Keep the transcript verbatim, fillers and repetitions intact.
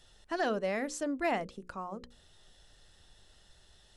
"Hello there, some bread," he called.